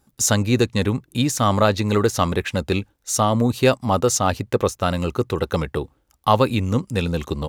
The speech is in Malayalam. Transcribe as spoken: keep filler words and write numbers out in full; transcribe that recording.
സംഗീതജ്ഞരും ഈ സാമ്രാജ്യങ്ങളുടെ സംരക്ഷണത്തിൽ സാമൂഹ്യ, മത, സാഹിത്യ പ്രസ്ഥാനങ്ങൾക്ക് തുടക്കമിട്ടു, അവ ഇന്നും നിലനിൽക്കുന്നു.